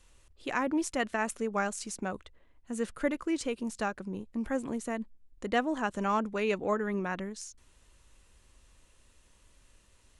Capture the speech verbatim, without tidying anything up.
He eyed me steadfastly whilst he smoked, as if critically taking stock of me, and presently said, "The devil hath an odd way of ordering matters."